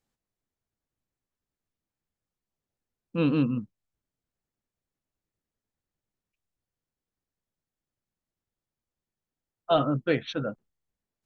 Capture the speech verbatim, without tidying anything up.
嗯嗯嗯。嗯嗯，对，是的。